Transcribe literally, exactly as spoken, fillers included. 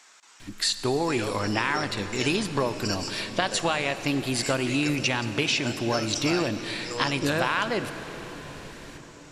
story or narrative. It is broken up. That's why I think he's got a huge ambition for what he's doing, and it's yeah. valid.